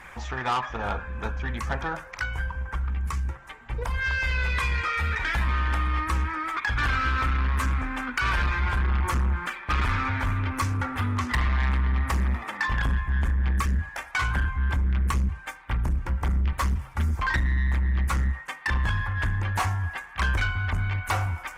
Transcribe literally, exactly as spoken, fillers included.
straight off the, the three D printer.